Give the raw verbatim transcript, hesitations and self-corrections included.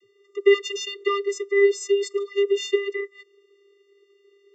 The Belgian sheepdog is a very seasonal heavy shedder.